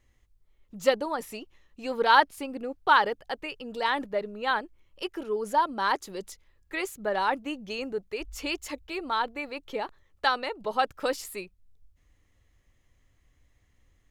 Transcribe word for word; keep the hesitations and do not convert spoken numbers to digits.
ਜਦੋਂ ਅਸੀਂ ਯੁਵਰਾਜ ਸਿੰਘ ਨੂੰ ਭਾਰਤ ਅਤੇ ਇੰਗਲੈਂਡ ਦਰਮਿਆਨ ਇੱਕ ਰੋਜ਼ਾ ਮੈਚ ਵਿੱਚ ਕ੍ਰਿਸ ਬਰਾਡ ਦੀ ਗੇਂਦ ਉੱਤੇ ਛੇ ਛੱਕੇ ਮਾਰਦੇ ਵੇਖਿਆ ਤਾਂ ਮੈਂ ਬਹੁਤ ਖੁਸ਼ ਸੀ।